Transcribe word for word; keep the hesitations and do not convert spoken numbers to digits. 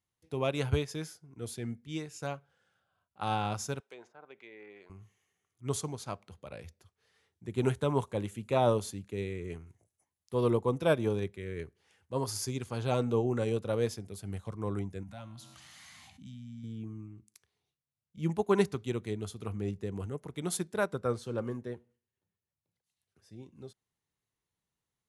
Esto varias veces nos empieza a hacer pensar de que no somos aptos para esto, de que no estamos calificados y que todo lo contrario, de que vamos a seguir fallando una y otra vez, entonces mejor no lo intentamos. Y, y un poco en esto quiero que nosotros meditemos, ¿no? Porque no se trata tan solamente, ¿sí? No